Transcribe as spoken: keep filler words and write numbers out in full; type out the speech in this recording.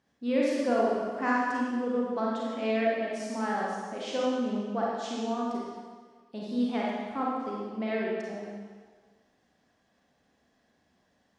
Years ago, a crafty little bunch of hair and smiles had shown him what she wanted, and he had promptly married her.